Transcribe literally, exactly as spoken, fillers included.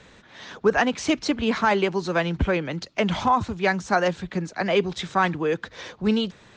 With unacceptably high levels of unemployment and half of young South Africans unable to find work, we need